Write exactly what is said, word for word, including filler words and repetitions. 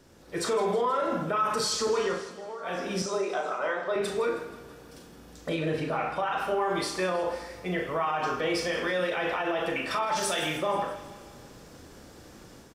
It's going to, one, not destroy your floor as easily as iron plates would. Even if you got a platform, you still, in your garage or basement, really, I, I like to be cautious, I use bumper.